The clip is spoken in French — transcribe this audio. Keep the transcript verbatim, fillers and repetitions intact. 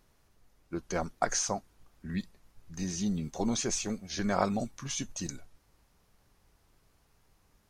Le terme accent, lui, désigne une prononciation généralement plus subtile.